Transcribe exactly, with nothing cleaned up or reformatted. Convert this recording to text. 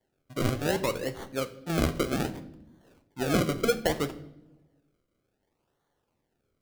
Remember, it's your instrument. You know the big